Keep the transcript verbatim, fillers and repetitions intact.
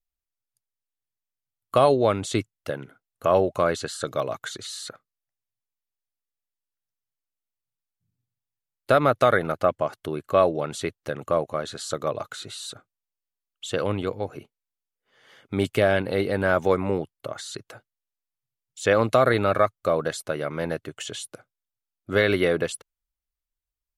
Kauan sitten, kaukaisessa galaksissa. Tämä tarina tapahtui kauan sitten kaukaisessa galaksissa. Se on jo ohi. Mikään ei enää voi muuttaa sitä. Se on tarina rakkaudesta ja menetyksestä, veljeydestä